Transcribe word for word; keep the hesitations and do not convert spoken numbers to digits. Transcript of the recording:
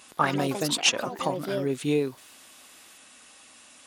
I may venture upon a review.